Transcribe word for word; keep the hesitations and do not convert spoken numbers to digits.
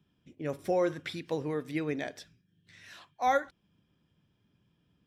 you know, for the people who are viewing it. Art